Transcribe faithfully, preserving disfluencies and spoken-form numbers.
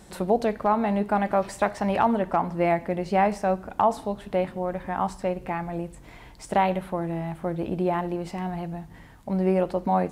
Het verbod er kwam en nu kan ik ook straks aan die andere kant werken. Dus juist ook als volksvertegenwoordiger, als Tweede Kamerlid, strijden voor de, voor de idealen die we samen hebben om de wereld wat mooier